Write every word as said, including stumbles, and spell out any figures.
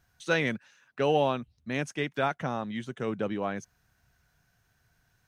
saying, go on manscaped dot com, use the code W I N C.